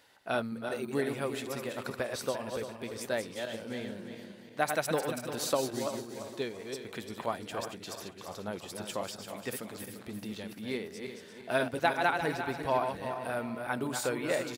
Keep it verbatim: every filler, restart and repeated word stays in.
Um, it really helps you to get like a better start on a big, bigger stage. You know what I mean? That's that's not the sole reason we do it. It's because we're quite interested, just to I don't know, just to try something different because we've been DJing for years. Um, but that that plays a big part in it. Um, and also, yeah, just